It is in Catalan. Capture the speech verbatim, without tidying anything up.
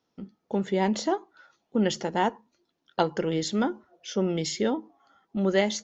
Confiança, honestedat, altruisme, submissió, modèstia.